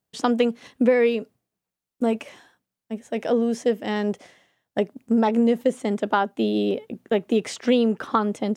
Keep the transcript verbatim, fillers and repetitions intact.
something very, like, I guess, like elusive and like magnificent about the like the extreme content